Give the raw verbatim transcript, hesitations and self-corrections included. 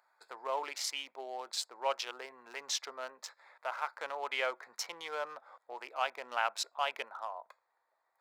the Roley Seaboards, the Roger Linn Linstrument, the Haken Audio Continuum, or the Eigenlabs Eigenharp.